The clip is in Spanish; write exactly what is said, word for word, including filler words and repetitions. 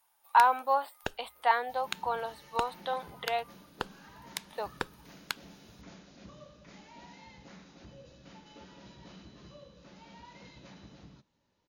ambos estando con los Boston Red Sox.